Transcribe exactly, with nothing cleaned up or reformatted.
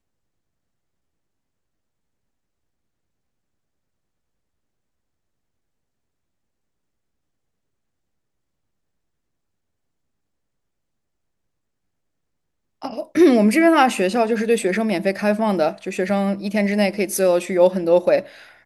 哦，我们这边的话，学校就是对学生免费开放的，就学生一天之内可以自由地去游很多回。